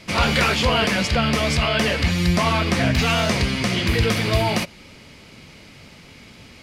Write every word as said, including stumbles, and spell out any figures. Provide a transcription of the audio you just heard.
Engagement ist dann aus einem Wagen erklang, im Mittelfinger